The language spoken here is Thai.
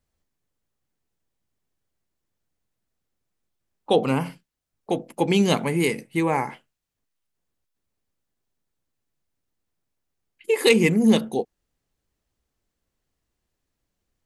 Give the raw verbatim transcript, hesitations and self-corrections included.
กบนะกบกบมีเหงือกไหมพี่พี่ว่าพี่เคยเห็นเหงือกกบ